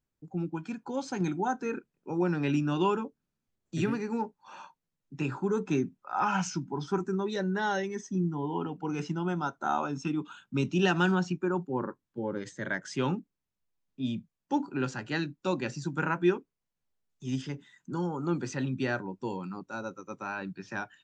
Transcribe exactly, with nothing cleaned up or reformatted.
como cualquier cosa en el water, o bueno, en el inodoro, y yo me Ujú. quedé como, te juro que, ah, su, por suerte no había nada en ese inodoro, porque si no me mataba, en serio. Metí la mano así, pero por, por este, reacción, y ¡puc! Lo saqué al toque, así súper rápido, y dije, no, no, empecé a limpiarlo todo, ¿no? Ta, ta, ta, ta, ta, empecé a